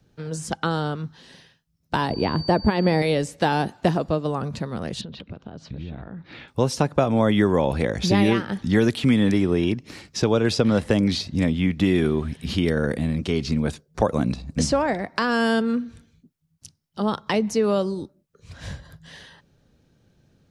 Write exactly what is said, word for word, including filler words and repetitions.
Um, but yeah, that primary is the the hope of a long-term relationship with us for yeah. sure. Well, let's talk about more your role here. So yeah, you're, yeah. you're the community lead. So what are some of the things, you know, you do here in engaging with Portland? Sure. Um, well, I do a,